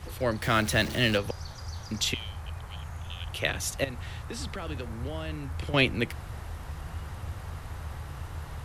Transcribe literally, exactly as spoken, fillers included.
form content and it evolved into a podcast. And this is probably the one point in the